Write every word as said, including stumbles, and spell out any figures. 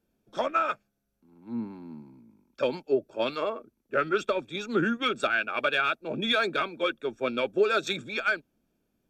Connor? Hm, Tom O'Connor? Der müsste auf diesem Hügel sein, aber der hat noch nie ein Gramm Gold gefunden, obwohl er sich wie ein